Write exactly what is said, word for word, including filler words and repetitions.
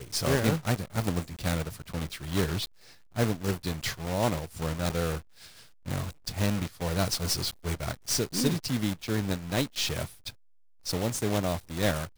So yeah. you know, I, I haven't lived in Canada for twenty-three years. I haven't lived in Toronto for another, you know, ten before that. So this is way back. So mm. City T V during the night shift. So once they went off the air,